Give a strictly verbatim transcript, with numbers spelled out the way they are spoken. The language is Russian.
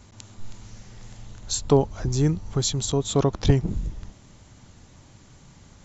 сто один восемьсот сорок три